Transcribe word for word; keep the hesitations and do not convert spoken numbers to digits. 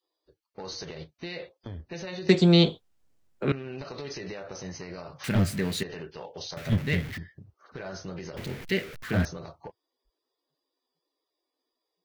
オーストリア行って、うん、で、最終的に、うん、なんかドイツで出会った先生がフランスで教えてるとおっしゃったので、フランスのビザを取って、フランスの学校